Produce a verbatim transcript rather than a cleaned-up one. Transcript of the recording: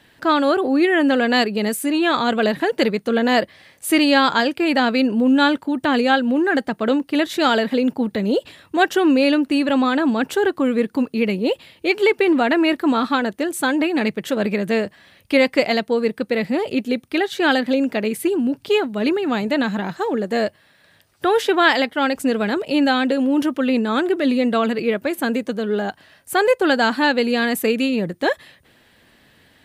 காணோர் உயிரிழந்துள்ளனர் என சிரியா ஆர்வலர்கள் தெரிவித்துள்ளனர். சிரியா அல் கெய்தாவின் முன்னாள் கூட்டாளியால் முன்னெடுத்தப்படும் கிளர்ச்சியாளர்களின் கூட்டணி மற்றும் மேலும் தீவிரமான மற்றொரு குழுவிற்கும் இடையே இட்லிப்பின் வடமேற்கு மாகாணத்தில் சண்டை நடைபெற்று வருகிறது. கிழக்கு அலப்போவிற்கு பிறகு இட்லிப் கிளர்ச்சியாளர்களின் கடைசி முக்கிய வலிமை வாய்ந்த நகராக உள்ளது. டோஷிபா எலக்ட்ரானிக்ஸ் நிறுவனம் இந்த ஆண்டு மூன்று புள்ளி நான்கு பில்லியன் டாலர் இழப்பை சந்தித்துள்ள சந்தித்துள்ளதாக வெளியான செய்தியை அடுத்து